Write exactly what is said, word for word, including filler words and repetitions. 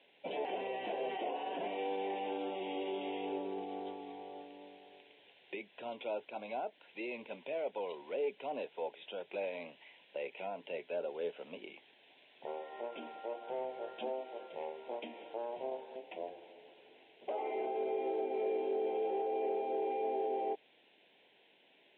Big contrast coming up, the incomparable Ray Conniff Orchestra playing They Can't Take That Away From Me.